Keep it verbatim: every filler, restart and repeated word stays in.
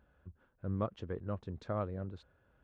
and much of it not entirely understood.